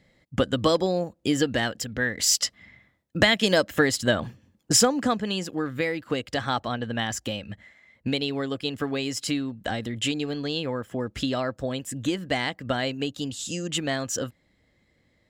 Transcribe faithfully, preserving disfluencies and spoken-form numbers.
But the bubble is about to burst. Backing up first, though, some companies were very quick to hop onto the mask game. Many were looking for ways to, either genuinely or for P R points, give back by making huge amounts of